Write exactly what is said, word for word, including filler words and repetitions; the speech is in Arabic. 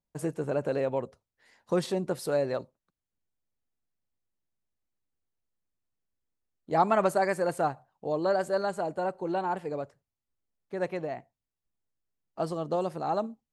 ستة تلاتة ليا برضه. خش انت في سؤال يلا. يا عم انا بسألك اسئله سهله والله، الاسئله اللي انا سالتها لك كلها انا عارف اجابتها كده كده يعني. اصغر دوله في العالم؟